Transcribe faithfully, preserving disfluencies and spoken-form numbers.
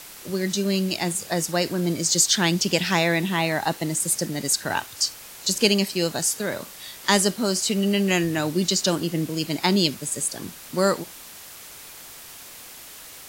we're doing as, as white women is just trying to get higher and higher up in a system that is corrupt. Just getting a few of us through. As opposed to, no, no, no, no, no, we just don't even believe in any of the system. We're